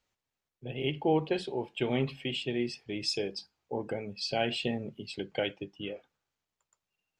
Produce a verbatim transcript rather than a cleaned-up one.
The headquarters of Joint Fisheries Research Organisation is located here.